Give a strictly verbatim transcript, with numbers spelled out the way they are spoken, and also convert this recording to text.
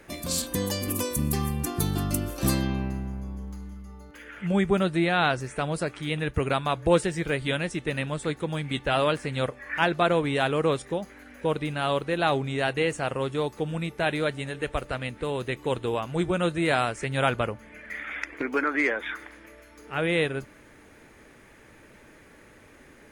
Muy buenos días, estamos aquí en el programa Voces y Regiones y tenemos hoy como invitado al señor Álvaro Vidal Orozco, coordinador de la Unidad de Desarrollo Comunitario allí en el departamento de Córdoba. Muy buenos días, señor Álvaro. Muy buenos días. A ver,